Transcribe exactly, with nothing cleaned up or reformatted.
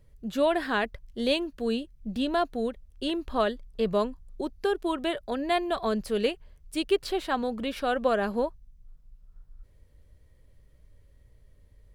জোড়হাট, লেঙপুই, ডিমাপুর, ইম্ফল এবং উত্তর পূর্বের অন্যান্য অঞ্চলে চিকিৎসা সামগ্রী সরবরাহ